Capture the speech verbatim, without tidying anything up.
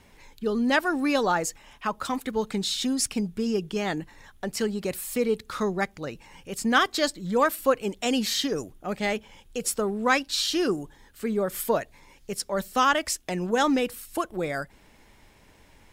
You'll never realize how comfortable can shoes can be again until you get fitted correctly. It's not just your foot in any shoe, okay? It's the right shoe for your foot. It's orthotics and well-made footwear